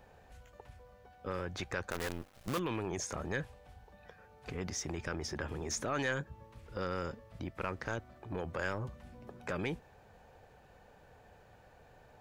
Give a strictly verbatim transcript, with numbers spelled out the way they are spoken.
uh, jika kalian belum menginstalnya. Oke, di sini kami sudah menginstalnya uh, di perangkat mobile kami.